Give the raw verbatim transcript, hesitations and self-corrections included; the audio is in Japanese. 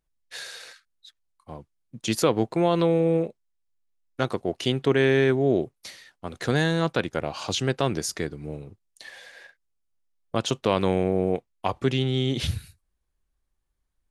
あ、実は僕もあの、なんかこう筋トレを、あの、去年あたりから始めたんですけれども、まあちょっとあの、アプリに